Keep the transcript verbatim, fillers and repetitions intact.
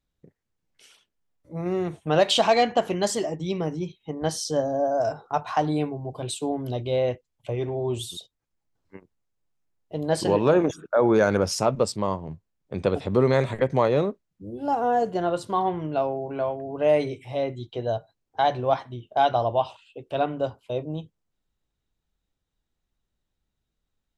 مم. مالكش حاجة انت في الناس القديمة دي، الناس آه، عبد الحليم، ام كلثوم، نجاة، فيروز، الناس اللي والله مش قوي يعني، بس ساعات بسمعهم. انت بتحب لهم يعني حاجات معينة؟ لا عادي، انا بسمعهم لو لو رايق هادي كده، قاعد لوحدي، قاعد على بحر، الكلام ده فاهمني.